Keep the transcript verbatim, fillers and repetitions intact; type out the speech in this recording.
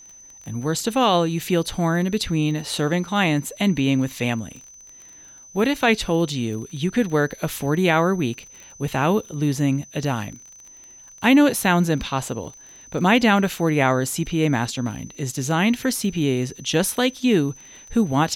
And worst of all, you feel torn between serving clients and being with family. What if I told you you could work a forty-hour week without losing a dime? I know it sounds impossible, but my Down to forty Hours C P A Mastermind is designed for C P As just like you who want